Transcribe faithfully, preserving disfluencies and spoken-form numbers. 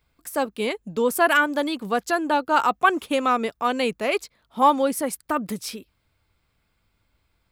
सभकेँ दोसर आमदनीक वचन दऽ कऽ अपन खेमामे अनैत अछि, हम ओहिसँ स्तब्ध छी।